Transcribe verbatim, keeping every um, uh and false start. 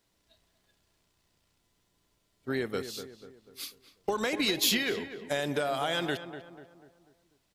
Three of us. Or maybe it's you, and uh, I understand.